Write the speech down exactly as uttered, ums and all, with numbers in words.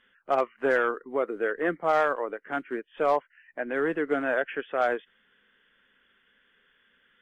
of their, whether their empire or their country itself, and they're either going to exercise